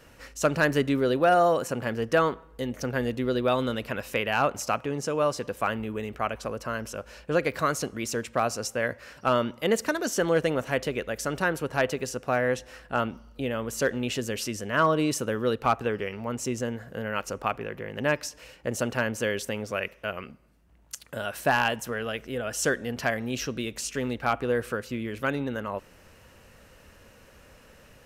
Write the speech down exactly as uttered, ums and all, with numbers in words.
Sometimes they do really well, sometimes they don't, and sometimes they do really well and then they kind of fade out and stop doing so well, so you have to find new winning products all the time. So there's like a constant research process there. Um, and it's kind of a similar thing with high ticket. Like sometimes with high ticket suppliers, um, you know, with certain niches, there's seasonality, so they're really popular during one season and they're not so popular during the next. And sometimes there's things like um, uh, fads where like, you know, a certain entire niche will be extremely popular for a few years running and then all